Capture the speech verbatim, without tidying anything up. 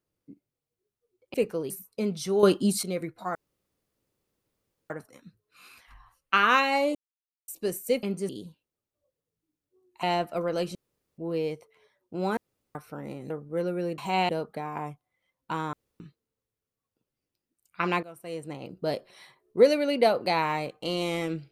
Typically enjoy each and every part of them. I specifically have a relationship with one of my friends, a really, really had up guy. Um, I'm not gonna say his name, but really, really dope guy. And